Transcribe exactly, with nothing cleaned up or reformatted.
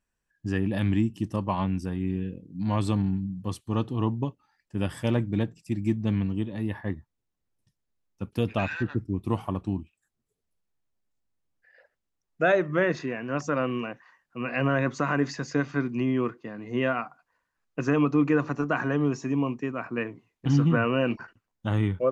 زي الأمريكي طبعا، زي معظم باسبورات أوروبا، تدخلك بلاد كتير جدا من غير أي حاجة. أنت بتقطع التيكت وتروح على طول. طيب ماشي، يعني مثلا انا أنا بصراحه نفسي اسافر نيويورك، يعني هي زي ما تقول كده فتاة احلامي، بس دي منطقه احلامي بس في امان. أيوه.